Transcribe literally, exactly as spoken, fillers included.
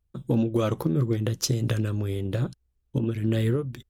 omu gwa rukumi rwenda kyenda na mwenda omuri Nairobi.